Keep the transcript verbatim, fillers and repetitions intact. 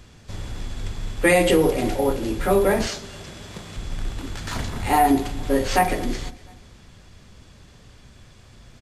gradual and orderly progress. And the second